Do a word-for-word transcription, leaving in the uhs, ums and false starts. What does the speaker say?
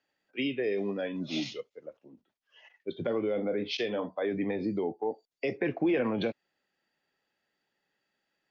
aprile e una in luglio, per l'appunto. Lo spettacolo doveva andare in scena un paio di mesi dopo, e per cui erano già